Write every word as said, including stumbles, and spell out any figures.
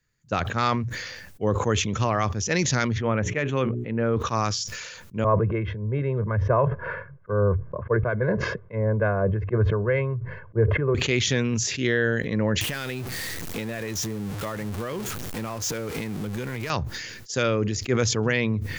dot com, or of course you can call our office anytime if you want to schedule a no cost, no obligation meeting with myself for forty-five minutes, and uh, just give us a ring. We have two locations here in Orange County, and that is in Garden Grove and also in Laguna Niguel. So just give us a ring